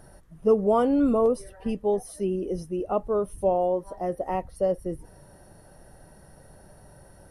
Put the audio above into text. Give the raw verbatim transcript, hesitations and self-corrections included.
The one most people see is the upper falls as access is easy.